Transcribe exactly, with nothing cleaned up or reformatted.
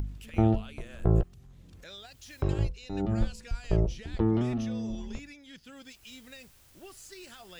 K L I N. Election night in Nebraska. I am Jack Mitchell leading you through the evening. We'll see how late.